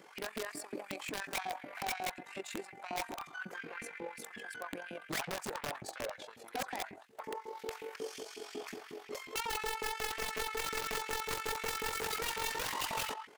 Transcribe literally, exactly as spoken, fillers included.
you definitely want to make sure that uh, the pitch is above one hundred decibels, which is what we need. Yeah, that's a going start actually. Okay.